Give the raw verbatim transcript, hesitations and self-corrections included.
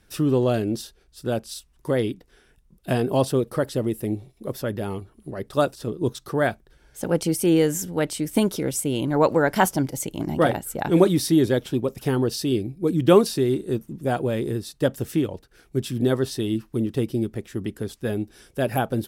through the lens, so that's great. And also it corrects everything upside down, right to left, so it looks correct. So what you see is what you think you're seeing, or what we're accustomed to seeing, I right. guess. Yeah. And what you see is actually what the camera is seeing. What you don't see it, that way is depth of field, which you never see when you're taking a picture, because then that happens